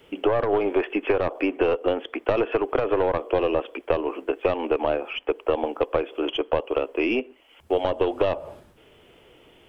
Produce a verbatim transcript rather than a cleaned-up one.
Doar o investiție rapidă în spitale. Se lucrează la ora actuală la Spitalul Județean, unde mai așteptăm încă paisprezece paturi A T I. Vom adăuga